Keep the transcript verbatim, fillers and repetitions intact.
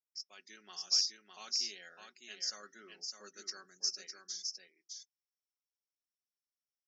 by Dumas, by Dumas Aguirre, Aguirre, and Sargu for the German stage.